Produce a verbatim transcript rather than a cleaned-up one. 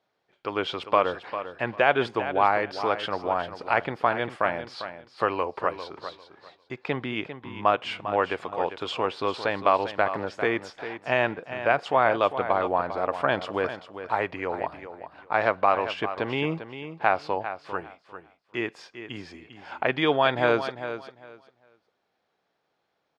delicious, delicious butter. butter. And that is and the that wide is the selection of wines I can find I can in France, France for low for prices. Low prices. It can be, it can be much, much more difficult, more difficult to source those source same those bottles same back in the States, States and, and that's why I love to buy wines out of France with Ideal Wine. I have bottles I have shipped bottles to me, hassle-free. It's, it's easy. easy. Ideal Wine Ideal has... Wine has